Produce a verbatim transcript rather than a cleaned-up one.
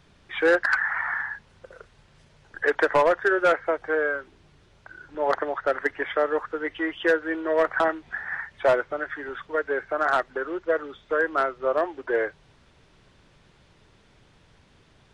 میشه اتفاقاتی رو در سطح نقاط مختلف کشور رخ داده که یکی از این نقاط هم شهرستان فیروزکوه و دهستان حبلرود و روستای مزداران بوده